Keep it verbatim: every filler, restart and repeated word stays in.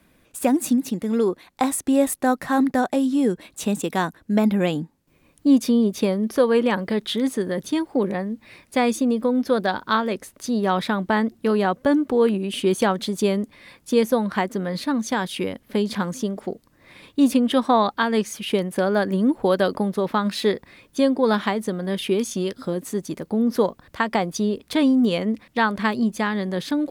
详情请登录 s b s dot com dot a u 前斜杠 mentoring。疫情以前，作为两个侄子的监护人，在悉尼工作的 Alex 既要上班，又要奔波于学校之间，接送孩子们上下学，非常辛苦。疫情之后 ，Alex 选择了灵活的工作方式，兼顾了孩子们的学习和自己的工作。他感激这一年让他一家人的生活